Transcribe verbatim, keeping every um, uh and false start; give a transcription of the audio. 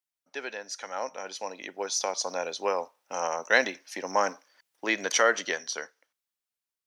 dividends come out. I just want to get your boys' thoughts on that as well. Uh, Grandy, if you don't mind, leading the charge again, sir.